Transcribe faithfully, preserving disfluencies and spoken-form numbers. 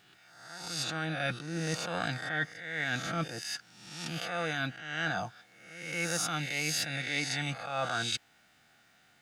Shine a whistle and character and trumpets. Kelly on piano. Davis on bass and the great Jimmy Cobb on